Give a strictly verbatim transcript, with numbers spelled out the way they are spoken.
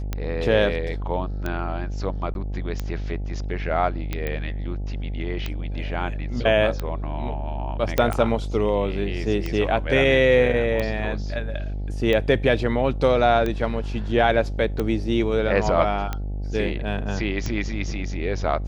eh, certo. con eh, insomma tutti questi effetti speciali che negli ultimi dieci quindici anni insomma Beh, sono abbastanza mega, mostruosi. Sì, sì, sì, sì. A te eh, sì, a te piace molto la, diciamo, C G I, l'aspetto visivo della esatto. nuova sì, sì, eh, eh. sì, sì, sì, sì, sì, esatto.